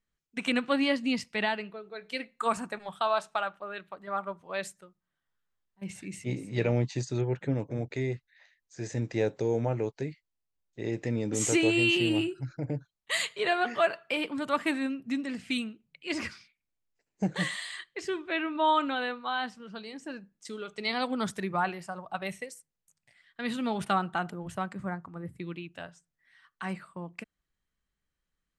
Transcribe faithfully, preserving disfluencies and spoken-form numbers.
de que no podías ni esperar, en cual- cualquier cosa te mojabas para poder po- llevarlo puesto. Ay, sí, sí, Y, y era sí. muy chistoso porque uno como que se sentía todo malote eh, teniendo un tatuaje encima. Sí. Y era mejor eh, un tatuaje de un, de un delfín. Y es es súper mono, además. Los solían ser chulos. Tenían algunos tribales algo- a veces. A mí esos me gustaban tanto, me gustaban que fueran como de figuritas. Ay, jo, qué